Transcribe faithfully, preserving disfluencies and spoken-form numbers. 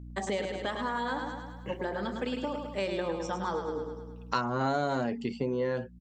hacer tajadas o plátano frito, eh, lo usan maduro. Ah, qué genial.